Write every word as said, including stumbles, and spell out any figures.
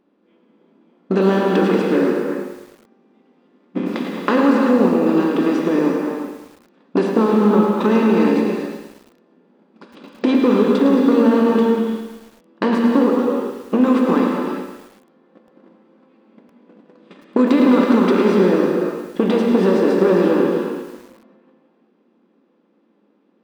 The land of Israel. I was born in the land of Israel, the son of pioneers, people who tilled the land and fought no fight, who did not come to Israel to dispossess its residents,